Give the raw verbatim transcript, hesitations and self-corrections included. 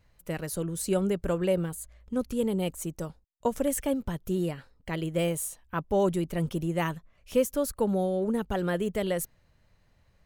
de resolución de problemas no tienen éxito. Ofrezca empatía, calidez, apoyo y tranquilidad. Gestos como una palmadita en la espalda